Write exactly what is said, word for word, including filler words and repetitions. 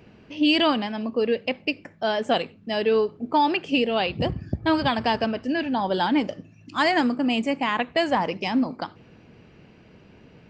ഹീറോനെ നമുക്കൊരു EPIC sorry ഒരു comic hero ആയിട്ട് നമുക്ക് കണക്കാക്കാൻ പറ്റുന്ന ഒരു നോവലാണ് ഇത്. ആദ്യം നമുക്ക് മേജർ ക്യാരക്ടേഴ്സ് ആരൊക്കെയാണെന്ന് നോക്കാം.